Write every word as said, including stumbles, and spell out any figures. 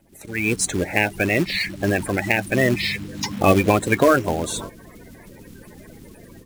three eighths to a half an inch, and then from a half an inch, I'll be going to the garden hose.